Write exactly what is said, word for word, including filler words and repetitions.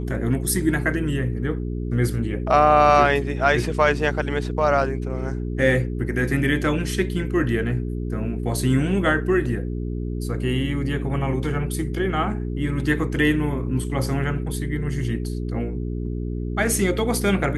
Tá? Eu não consigo ir na academia, entendeu? No mesmo dia. Ah, Eu- entendi. Aí você eu- faz em academia separada, então, né? É, porque daí eu tenho direito a um check-in por dia, né? Então eu posso ir em um lugar por dia. Só que aí o dia que eu vou na luta eu já não consigo treinar. E no dia que eu treino musculação eu já não consigo ir no jiu-jitsu. Então. Mas assim, eu tô gostando, cara.